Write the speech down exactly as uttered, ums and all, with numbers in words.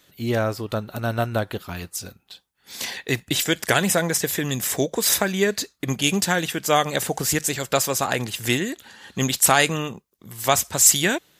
eher so dann aneinandergereiht sind. Ich würde gar nicht sagen, dass der Film den Fokus verliert. Im Gegenteil, ich würde sagen, er fokussiert sich auf das, was er eigentlich will, nämlich zeigen, was passiert.